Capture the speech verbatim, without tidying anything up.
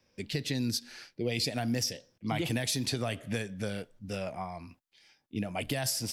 the kitchens, the way you say, and I miss it. My yeah. connection to like the, the, the, um, you know, my guests and